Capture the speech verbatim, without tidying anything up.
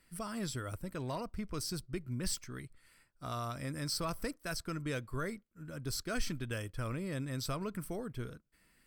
visor. I think a lot of people, it's this big mystery. Uh, and, and so I think that's going to be a great discussion today, Tony. And, and so I'm looking forward to it.